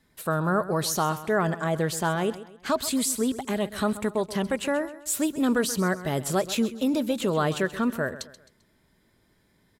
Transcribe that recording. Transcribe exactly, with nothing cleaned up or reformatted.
Firmer or softer on either side? Helps you sleep at a comfortable temperature? Sleep Number smart beds let you individualize your comfort.